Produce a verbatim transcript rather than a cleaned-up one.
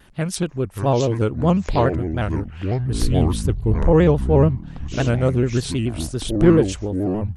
Hence it would follow that one part of matter receives the corporeal form, and another receives the spiritual form.